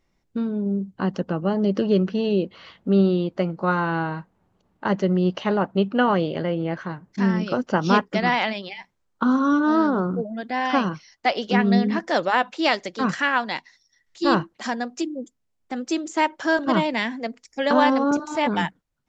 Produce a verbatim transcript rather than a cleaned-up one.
อืมอาจจะแบบว่าในตู้เย็นพี่มีแตงกวาอาจจะมีแครอทนิดหน่อยอะไรอย่างเงี้ยค่ะอืใช่มก็สามารถทเห็ดก็ได้อะไรเงี้ยำอ๋อเออมาปรุงแล้วได้ค่ะแต่อีกอืมอย่างหนึ่งถ้าเกิดว่าพี่อยากจะกินข้าค่ะวเนี่ยพี่ค่ะทำน้ำจิ้มน้ำจิ้มแซ่บเพิ่มก็ค่ะได้นะน้ำเขาเรียอ๋กว่าน้ำจิ้มอแซ่บอ่ะ